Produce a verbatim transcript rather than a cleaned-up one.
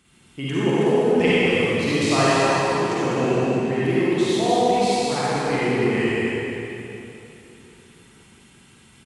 He drew a roll of paper from his inside pocket, which when opened revealed a small piece of cracked paper within.